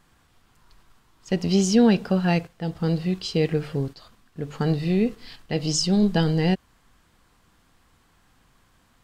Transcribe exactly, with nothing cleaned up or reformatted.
Cette vision est correcte d'un point de vue qui est le vôtre, le point de vue, la vision d'un être